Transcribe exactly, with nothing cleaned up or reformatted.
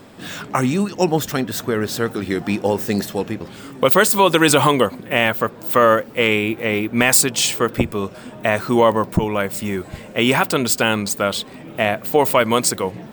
Are you almost trying to square a circle here, be all things to all people? Well, first of all, there is a hunger uh, for for a, a message for people uh, who are of a pro-life view. Uh, you have to understand that uh, four or five months ago,